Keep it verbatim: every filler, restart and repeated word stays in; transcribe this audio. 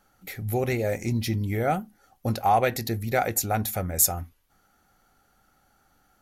wurde er Ingenieur und arbeitete wieder als Landvermesser.